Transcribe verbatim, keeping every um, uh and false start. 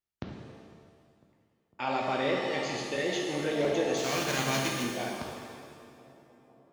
A la paret existeix un rellotge de sol gravat i pintat.